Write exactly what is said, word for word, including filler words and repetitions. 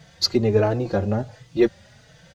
उसकी निगरानी करना ये